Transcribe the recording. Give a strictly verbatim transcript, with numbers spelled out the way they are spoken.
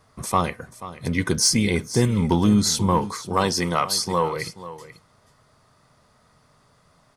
fire, and you could see a thin blue smoke rising up slowly.